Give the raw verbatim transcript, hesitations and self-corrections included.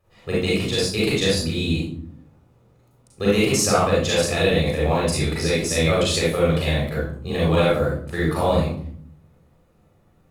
Like they could just, it could just be, like they could stop at just editing if they wanted to, because they could say, oh, just say photo mechanic or, you know, whatever for your calling.